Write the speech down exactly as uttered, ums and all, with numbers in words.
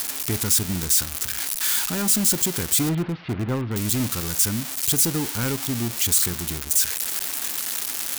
sedmdesáté A já jsem se při té příležitosti vydal za Jiřím Karlecem, předsedou Aeroklubu České Budějovice.